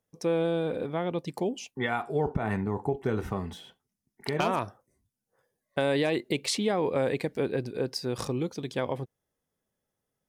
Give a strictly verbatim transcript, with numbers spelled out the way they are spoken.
Wat uh, waren dat die calls? Ja, oorpijn door koptelefoons. Ken je dat? Ah. Uh, ja, ik zie jou, uh, ik heb het, het, het geluk dat ik jou af en